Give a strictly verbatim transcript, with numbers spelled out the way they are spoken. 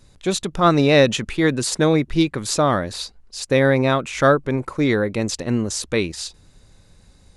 Just upon the edge appeared the snowy peak of Saris, staring out sharp and clear against endless space.